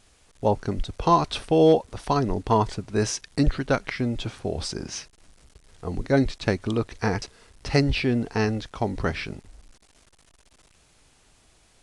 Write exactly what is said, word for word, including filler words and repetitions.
Welcome to part four, the final part of this Introduction to Forces. And we're going to take a look at tension and compression.